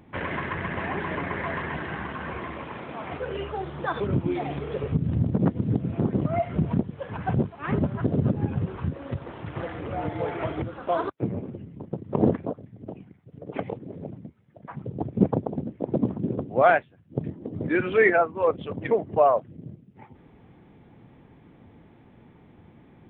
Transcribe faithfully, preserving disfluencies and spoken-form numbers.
Вася, держи газон, чтоб не упал.